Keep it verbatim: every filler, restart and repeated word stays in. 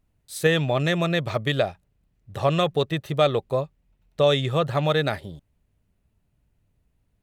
ସେ ମନେ ମନେ ଭାବିଲା, ଧନ ପୋତିଥିବା ଲୋକ, ତ ଇହଧାମରେ ନାହିଁ ।